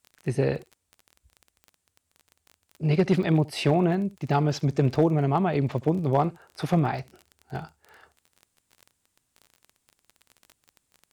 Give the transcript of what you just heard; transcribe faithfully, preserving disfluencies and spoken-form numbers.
diese negativen Emotionen, die damals mit dem Tod meiner Mama eben verbunden waren, zu vermeiden. Ja.